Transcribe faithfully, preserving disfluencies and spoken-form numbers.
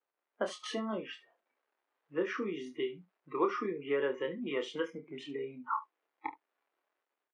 Asteqsi agejdan: d acu yezdin d wacu yemgaraden gar snat n tmesliyin-a?